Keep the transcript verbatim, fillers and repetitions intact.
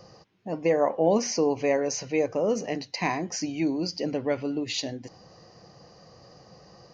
There are also various vehicles and tanks used in the Revolution.